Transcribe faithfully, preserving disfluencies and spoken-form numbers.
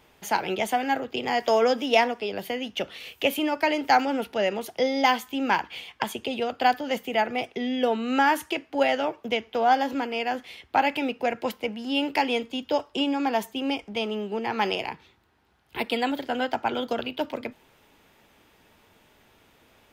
Saben, ya saben la rutina de todos los días, lo que yo les he dicho, que si no calentamos nos podemos lastimar. Así que yo trato de estirarme lo más que puedo de todas las maneras para que mi cuerpo esté bien calientito y no me lastime de ninguna manera. Aquí andamos tratando de tapar los gorditos porque